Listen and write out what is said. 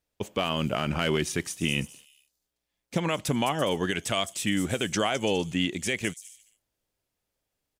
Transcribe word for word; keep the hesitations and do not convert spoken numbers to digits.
Southbound on Highway sixteen. Coming up tomorrow, we're going to talk to Heather Dreivold, the executive